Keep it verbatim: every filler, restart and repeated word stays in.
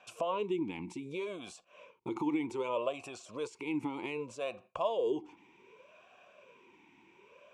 finding them to use. According to our latest Risk Info N Z poll,